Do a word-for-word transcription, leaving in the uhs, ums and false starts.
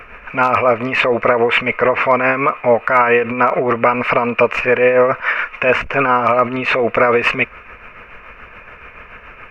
Na hlavní soupravu s mikrofonem O K jedna Urban Franta Cyril, test na hlavní soupravy s mikrofonem.